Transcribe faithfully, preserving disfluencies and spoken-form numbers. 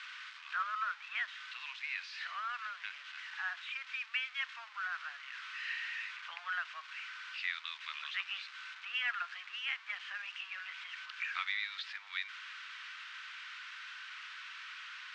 Todos los días. Todos los días. Todos los días. A las siete y media pongo la radio. Y pongo la copia. Qué honor para o sea nosotros. Que digan lo que digan, ya saben que yo les escucho. ¿Ha vivido usted momentos?